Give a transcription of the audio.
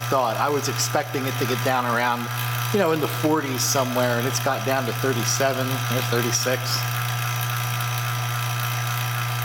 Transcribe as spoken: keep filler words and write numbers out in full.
thought. I was expecting it to get down around, you know, in the forties somewhere, and it's got down to thirty-seven or thirty-six.